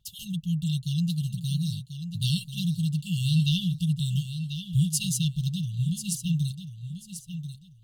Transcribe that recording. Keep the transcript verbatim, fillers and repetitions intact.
போட்டியில கலந்துக்கிறதுக்காக டயட்ல இருக்கிறதுக்கு நான் தான் ஒத்துக்கிட்டேன். சாப்பிடுறது